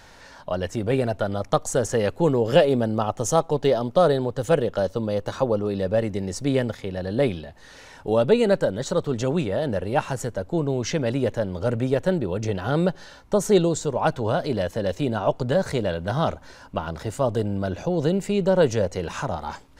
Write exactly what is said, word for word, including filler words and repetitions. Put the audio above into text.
والتي بيّنت أن الطقس سيكون غائما مع تساقط أمطار متفرقة ثم يتحول إلى بارد نسبيا خلال الليل. وبيّنت النشرة الجوية أن الرياح ستكون شمالية غربية بوجه عام تصل سرعتها إلى ثلاثين عقدة خلال النهار مع انخفاض ملحوظ في درجات الحرارة.